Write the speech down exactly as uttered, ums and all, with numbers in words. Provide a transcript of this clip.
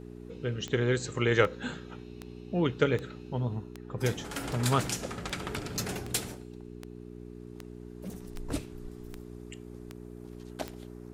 Ve müşterileri sıfırlayacak. Oo, iptal et. Onu kapıyı aç. Tamam.